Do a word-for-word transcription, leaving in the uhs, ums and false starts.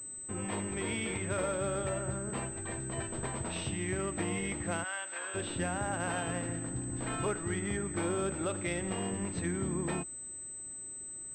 meet her. She'll be kinda shy, but real good looking too.